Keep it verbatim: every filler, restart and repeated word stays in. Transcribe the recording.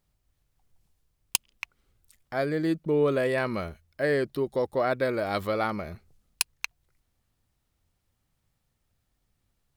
Alilikpowo le yame eye to kɔkɔ aɖe le ave la me.